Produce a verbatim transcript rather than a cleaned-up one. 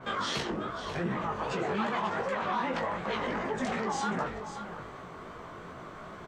哎呀，这人啊，哎，真开心啊！